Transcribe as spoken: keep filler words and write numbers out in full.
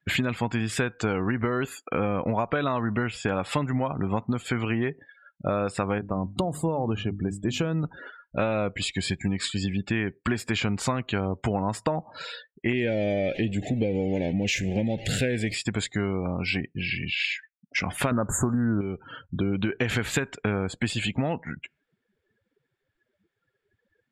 Final Fantasy sept euh, Rebirth. Euh, on rappelle, hein, Rebirth c'est à la fin du mois, le vingt-neuf février. Euh, ça va être un temps fort de chez PlayStation, euh, puisque c'est une exclusivité PlayStation cinq euh, pour l'instant. Et, euh, et du coup, bah, voilà, moi je suis vraiment très excité parce que euh, j'ai, j'ai, je suis un fan absolu de, de F F sept euh, spécifiquement.